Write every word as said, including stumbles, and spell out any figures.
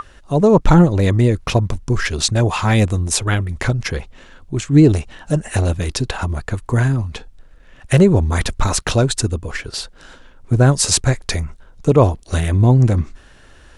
although apparently a mere clump of bushes no higher than the surrounding country, was really an elevated hummock of ground. Anyone might have passed close to the bushes, without suspecting that aught lay among them.